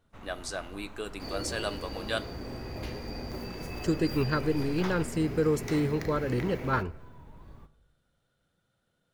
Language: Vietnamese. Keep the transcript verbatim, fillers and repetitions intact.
nhằm giảm nguy cơ tính toán sai lầm và ngộ nhận. Chủ tịch Hạ viện Mỹ Nancy Pelosi hôm qua đã đến Nhật Bản.